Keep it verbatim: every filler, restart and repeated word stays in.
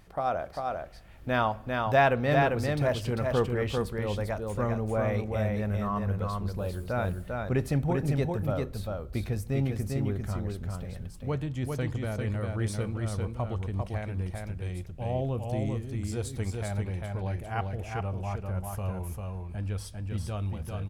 products. products. Now, now that amendment, that was, amendment attached was attached to an appropriations, to an appropriations bill. They got, bill, thrown, they got away, thrown away, and then an omnibus, an omnibus was later was done. Later done. But it's important, but it's to, important get to get the votes, because then because you can then see where the Congress stands. What did you what think did you about think in a recent, recent Republican, uh, Republican candidates, candidates debate? All of all the, of the existing, existing candidates were like, Apple should unlock that phone and just be done with it.